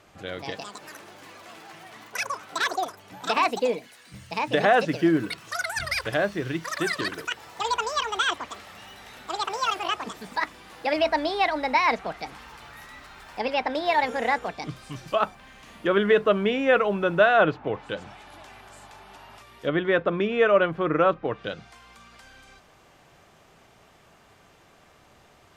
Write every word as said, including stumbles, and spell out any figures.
Det är okej. Det här ser kul ut. Det här ser, det här ser kul ut. Det här ser riktigt kul ut. Jag vill veta mer om den där sporten. Jag vill veta mer om den förra sporten. Va? Jag vill veta mer om den där sporten. Jag vill veta mer av den förra sporten.